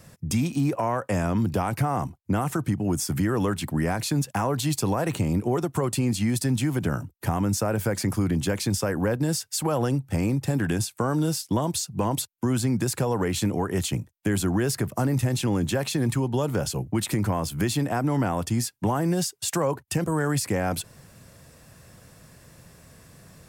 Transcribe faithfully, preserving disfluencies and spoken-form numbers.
D E R M dot com. Not for people with severe allergic reactions, allergies to lidocaine, or the proteins used in Juvederm. Common side effects include injection site redness, swelling, pain, tenderness, firmness, lumps, bumps, bruising, discoloration, or itching. There's a risk of unintentional injection into a blood vessel, which can cause vision abnormalities, blindness, stroke, temporary scabs,